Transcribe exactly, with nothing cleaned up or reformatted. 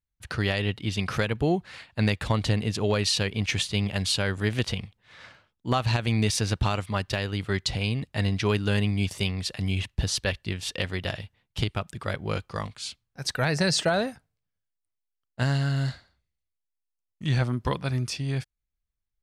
created is incredible, and their content is always so interesting and so riveting. Love having this as a part of my daily routine and enjoy learning new things and new perspectives every day. Keep up the great work, Gronks. That's great. Is that Australia? Uh, you haven't brought that into your